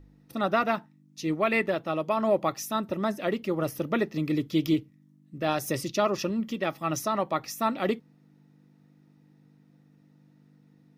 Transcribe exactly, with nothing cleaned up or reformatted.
پوښتنه دا ده چې ولې د طالبانو او پاکستان ترمنځ اړیکې ورځ تر بلې ترنګلې کېږي. د سیاسي چارو شنونکي د افغانستان او پاکستان اړیکې